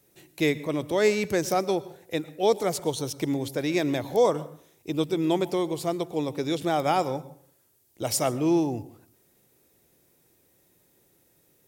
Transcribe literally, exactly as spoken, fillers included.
que cuando estoy ahí pensando en otras cosas que me gustarían mejor y no, te, no me estoy gozando con lo que Dios me ha dado, la salud,